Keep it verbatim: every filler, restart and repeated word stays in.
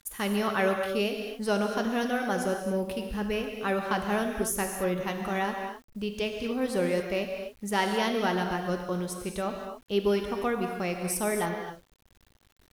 স্থানীয় আৰক্ষীয়ে জনসাধাৰণৰ মাজত মৌখিকভাৱে আৰু সাধাৰণ পোছাক পৰিধান কৰা ডিটেক্টিভৰ জৰিয়তে জালিয়ানৱালাবাগত অনুষ্ঠিত এই বৈঠকৰ বিষয়ে গোচৰ লাভ